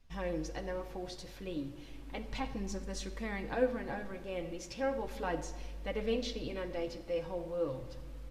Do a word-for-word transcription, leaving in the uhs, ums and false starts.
homes, and they were forced to flee. And patterns of this recurring over and over again, these terrible floods that eventually inundated their whole world.